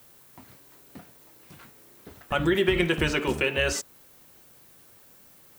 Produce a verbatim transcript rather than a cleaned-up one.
I'm really big into physical fitness.